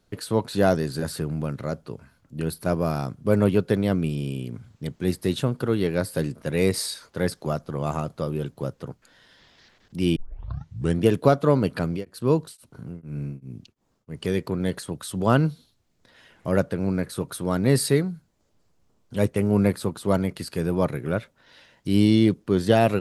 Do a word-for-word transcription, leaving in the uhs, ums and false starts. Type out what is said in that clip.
Xbox ya desde hace un buen rato. Yo estaba, bueno, yo tenía mi, mi PlayStation, creo llegué hasta el tres, tres, cuatro, ajá, todavía el cuatro. Y vendí el cuatro, me cambié a Xbox, mm, me quedé con Xbox One. Ahora tengo un Xbox One S, ahí tengo un Xbox One X que debo arreglar. Y pues ya